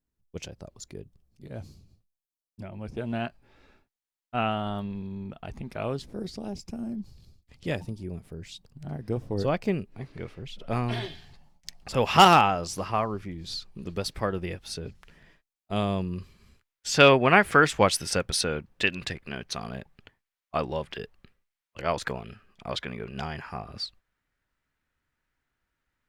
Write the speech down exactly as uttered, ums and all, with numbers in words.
which I thought was good. Yeah. No, I'm with you on that. Um, I think I was first last time. Yeah, I think you went first. All right, go for it. So I can I can go first. Um, so ha's the ha reviews, the best part of the episode. Um, so when I first watched this episode, didn't take notes on it. I loved it. Like I was going, I was gonna go nine ha's.